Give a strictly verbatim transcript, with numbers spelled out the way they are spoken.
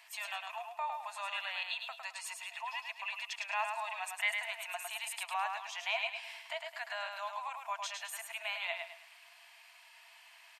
Ciona grupa upozorila je ipak da će se pridružiti političkim razgovorima s predstavnicima sirijske vlade u Ženevi tek kada dogovor počne da se primenjuje.